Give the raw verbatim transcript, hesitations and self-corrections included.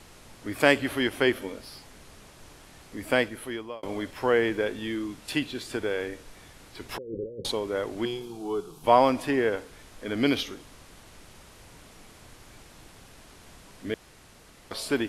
We thank you for your faithfulness. We thank you for your love, and we pray that you teach us today to pray also that we would volunteer in the ministry. May our city